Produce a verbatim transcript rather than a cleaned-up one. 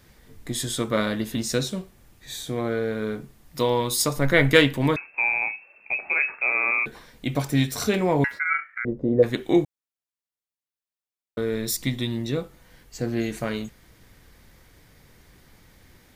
Que ce soit bah, les félicitations. Que ce soit. Euh, dans certains cas, un gars, pour moi. Il partait de très loin. Il avait aucun euh, skill de ninja. Ça avait. Enfin. Il...